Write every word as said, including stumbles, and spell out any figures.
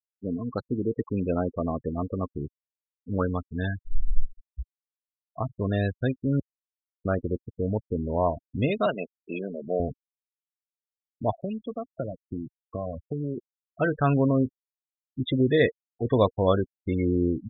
もうなんかすぐ出てくるんじゃないかなってなんとなく思いますね。あとね、最近ないけどちょっと思ってるのは、メガネっていうのも、まあ本当だったらっていうか、そういう、ある単語の一部で音が変わるっていう